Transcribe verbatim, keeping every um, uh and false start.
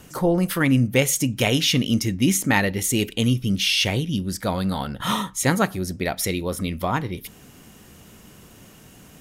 calling for an investigation into this matter to see if anything shady was going on. Sounds like he was a bit upset he wasn't invited. If